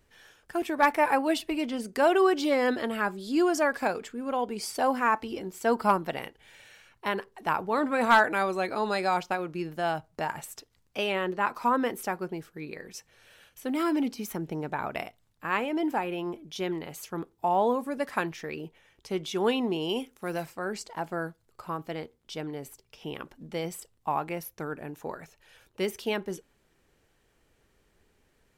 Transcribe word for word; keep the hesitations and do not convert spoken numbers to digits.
Coach Rebecca, I wish we could just go to a gym and have you as our coach. We would all be so happy and so confident. And that warmed my heart, and I was like, oh my gosh, that would be the best. And that comment stuck with me for years. So now I'm going to do something about it. I am inviting gymnasts from all over the country to join me for the first ever Confident Gymnast Camp this August third and fourth. This camp is